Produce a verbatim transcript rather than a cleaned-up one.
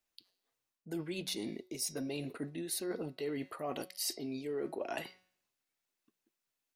The region is the main producer of dairy products in Uruguay.